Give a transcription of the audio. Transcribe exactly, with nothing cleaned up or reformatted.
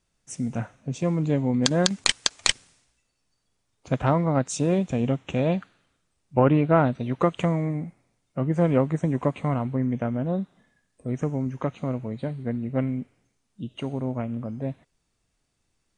있습니다. 시험 문제 보면은 자, 다음과 같이 자, 이렇게 머리가 자, 육각형, 여기서는 여기서는 육각형은 안 보입니다만은 여기서 보면 육각형으로 보이죠. 이건 이건 이쪽으로 가 있는 건데